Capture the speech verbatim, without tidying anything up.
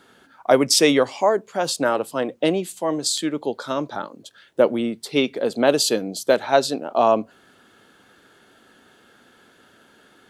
I would say you're hard-pressed now to find any pharmaceutical compound that we take as medicines that hasn't um,